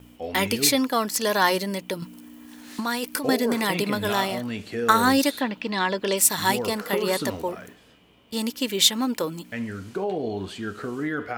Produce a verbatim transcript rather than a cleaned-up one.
Addiction councillor ആയിരുന്നിട്ടും മയക്കുമരുന്നിന് അടിമകളായ ആയിരക്കണക്കിന് ആളുകളെ സഹായിക്കാൻ കഴിയാത്തപ്പോൾ എനിക്ക് വിഷമം തോന്നി.